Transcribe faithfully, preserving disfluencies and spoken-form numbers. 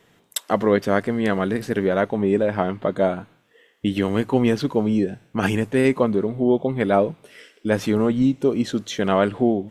Aprovechaba que mi mamá le servía la comida y la dejaba empacada. Y yo me comía su comida. Imagínate que cuando era un jugo congelado, le hacía un hoyito y succionaba el jugo.